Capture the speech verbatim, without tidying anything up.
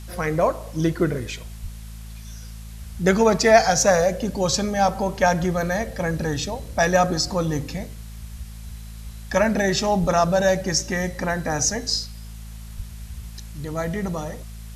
Find out liquid ratio. देखो बच्चे ऐसा है कि क्वेश्चन में आपको क्या गिवन है, करंट रेशियो। पहले आप इसको लिखें, करंट रेशियो बराबर है किसके, करंट एसेट्स डिवाइडेड बाय